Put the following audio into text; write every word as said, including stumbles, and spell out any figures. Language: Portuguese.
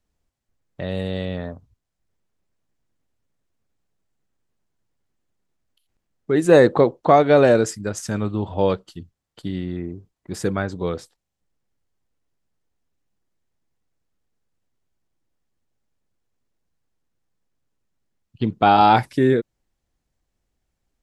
É, Pois é, qual, qual a galera assim da cena do rock que, que você mais gosta? Linkin Park,